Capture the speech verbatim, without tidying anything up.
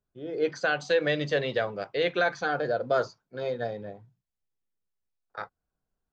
ये एक साठ से मैं नीचे नहीं जाऊंगा, एक लाख साठ हजार बस, नहीं नहीं नहीं।